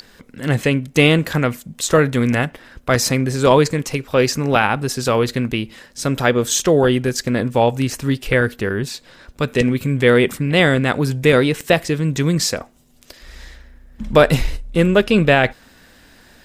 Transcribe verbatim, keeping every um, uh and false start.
And I think Dan kind of started doing that by saying this is always going to take place in the lab. This is always going to be some type of story that's going to involve these three characters, but then we can vary it from there, and that was very effective in doing so. But in looking back,